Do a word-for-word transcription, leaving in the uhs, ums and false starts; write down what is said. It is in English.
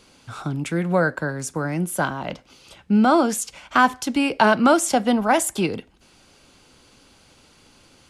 A hundred workers were inside. Most have to be, uh, most have been rescued.